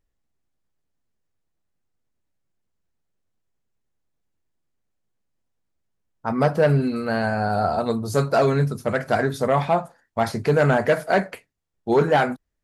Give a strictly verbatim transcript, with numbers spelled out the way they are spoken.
عامة، آه، انا اتبسطت قوي ان انت اتفرجت عليه بصراحة، وعشان كده انا هكافئك. وقول لي على